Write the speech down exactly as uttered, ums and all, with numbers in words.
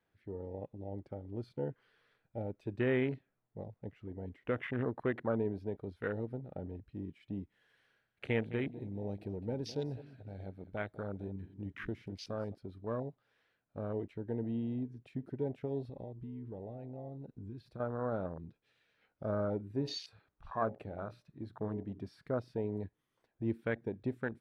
if you're a long-time listener. Uh, today, well, actually my introduction real quick. My name is Nicholas Verhoeven. I'm a PhD candidate in molecular medicine, and I have a background in nutrition science as well, uh, which are going to be the two credentials I'll be relying on this time around. Uh, this podcast is going to be discussing the effect that different